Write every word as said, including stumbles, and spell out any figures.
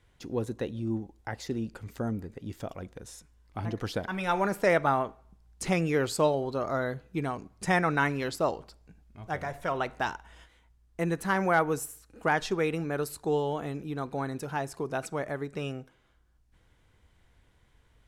was it that you actually confirmed it, that you felt like this one hundred percent? I mean, I want to say about ten years old or, you know, ten or nine years old. Okay. Like I felt like that. In the time where I was graduating middle school and, you know, going into high school, that's where everything